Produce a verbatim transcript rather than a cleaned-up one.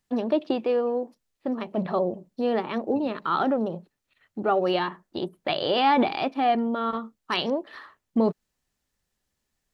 những cái chi tiêu sinh hoạt bình thường như là ăn uống, nhà ở đồ nè. Rồi à, chị sẽ để thêm ờ, khoảng